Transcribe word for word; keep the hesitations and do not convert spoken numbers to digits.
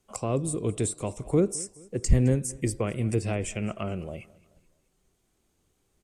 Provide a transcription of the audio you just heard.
clubs or disc golf equipments, attendance is by invitation only.